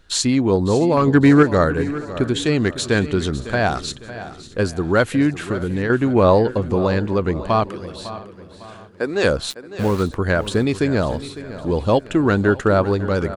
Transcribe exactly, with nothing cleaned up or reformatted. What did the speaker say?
Sea will no longer be regarded, to the same extent as in the past, as the refuge for the ne'er-do-well of the land-living populace. And this, more than perhaps anything else, will help to render traveling by the